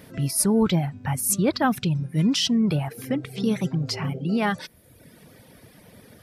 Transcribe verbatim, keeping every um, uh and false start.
Episode basiert auf den Wünschen der fünfjährigen Thalia